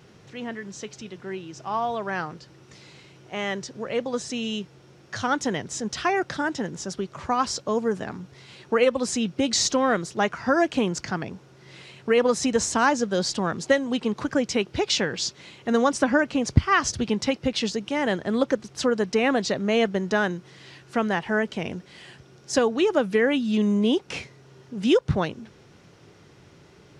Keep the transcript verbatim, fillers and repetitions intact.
three hundred sixty degrees all around. And we're able to see continents, entire continents, as we cross over them. We're able to see big storms like hurricanes coming. We're able to see the size of those storms. Then we can quickly take pictures. And then once the hurricane's passed, we can take pictures again and, and look at the, sort of the damage that may have been done from that hurricane. So we have a very unique viewpoint